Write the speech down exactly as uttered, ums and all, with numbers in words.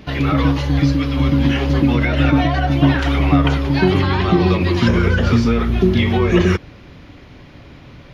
Народ испытывает глубокую благодарность русскому народу, народам СССР и воинам.